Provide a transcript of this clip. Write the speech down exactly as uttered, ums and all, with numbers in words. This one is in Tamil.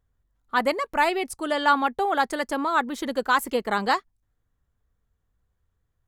அதென்ன பிரைவேட் ஸ்கூல்ல எல்லாம் மட்டும் லட்ச லட்சமா அட்மிஷனுக்கு காசு கேக்குறாங்க?